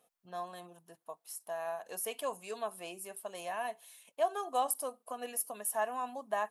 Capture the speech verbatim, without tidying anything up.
Não lembro de Popstar. Eu sei que eu vi uma vez e eu falei, ah, eu não gosto quando eles começaram a mudar